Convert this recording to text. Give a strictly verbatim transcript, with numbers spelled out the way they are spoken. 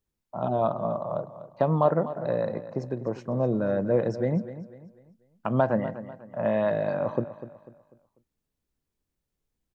آه آه آه. كم مرة آه كسبت برشلونة الدوري الأسباني عامة يعني؟ آه خد